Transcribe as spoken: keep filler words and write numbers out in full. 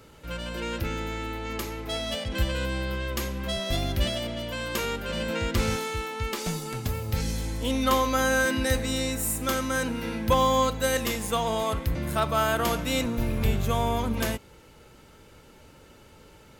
این نامه نویس من با دلیزار خبر دین می جانه